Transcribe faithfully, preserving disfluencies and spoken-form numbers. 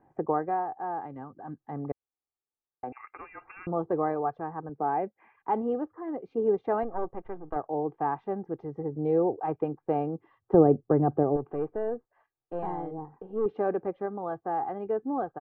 Segorga, uh, I know, I'm, I'm going to Melissa Gorga watch what happens live. And he was kind of, she, he was showing old pictures of their old fashions, which is his new, I think, thing to like bring up their old faces. And oh, yeah. he showed a picture of Melissa, and then he goes, Melissa,